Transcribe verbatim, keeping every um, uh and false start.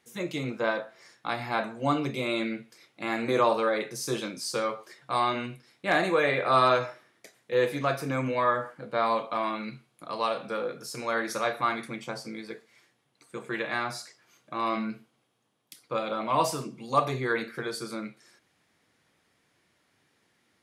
thinking that I had won the game and made all the right decisions. So, um, yeah, anyway, uh, if you'd like to know more about um, a lot of the, the similarities that I find between chess and music, feel free to ask. Um, but um, I'd also love to hear any criticism